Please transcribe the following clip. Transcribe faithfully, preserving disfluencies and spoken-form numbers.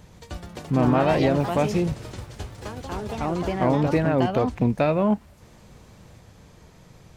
Mamada, ya no es fácil. Aún tiene, Aún tiene autoapuntado.